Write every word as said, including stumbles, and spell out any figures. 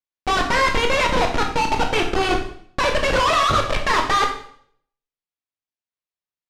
ก่อนหน้านี้เนี่ยถูกทำตัวปกติคือใครจะไปรู้หรอคิดแบบนั้น